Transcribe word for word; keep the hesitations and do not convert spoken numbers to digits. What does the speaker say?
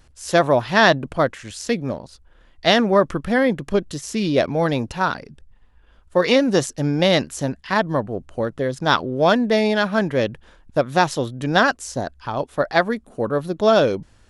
Several had departure signals and were preparing to put to sea at morning tide. For in this immense and admirable port there is not one day in a hundred that vessels do not set out for every quarter of the globe.